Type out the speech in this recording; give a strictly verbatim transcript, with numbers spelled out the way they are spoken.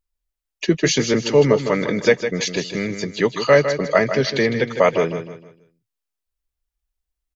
Typische Symptome von Insektenstichen sind Juckreiz und einzelstehende Quaddeln.